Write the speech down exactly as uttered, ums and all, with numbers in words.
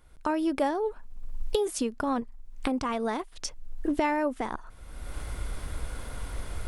Are you go? Is you gone, and I left? Very well.